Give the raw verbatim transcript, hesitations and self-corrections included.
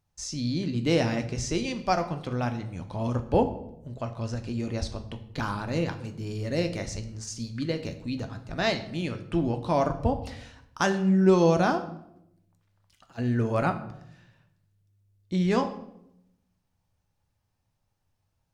Sì, l'idea è che se io imparo a controllare il mio corpo, un qualcosa che io riesco a toccare, a vedere, che è sensibile, che è qui davanti a me, il mio, il tuo corpo, allora, allora, io